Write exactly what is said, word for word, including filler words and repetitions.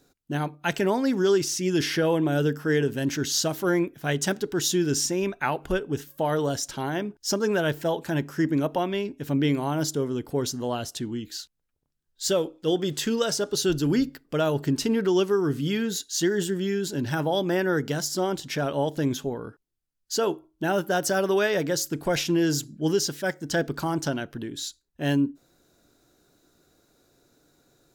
Now, I can only really see the show and my other creative ventures suffering if I attempt to pursue the same output with far less time, something that I felt kind of creeping up on me, if I'm being honest, over the course of the last two weeks. So, there will be two less episodes a week, but I will continue to deliver reviews, series reviews, and have all manner of guests on to chat all things horror. So, now that that's out of the way, I guess the question is, will this affect the type of content I produce? And